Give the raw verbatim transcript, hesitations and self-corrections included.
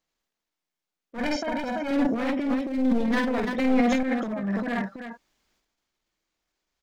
Por esta actuación, Walken fue nominado al premio Oscar como mejor actor.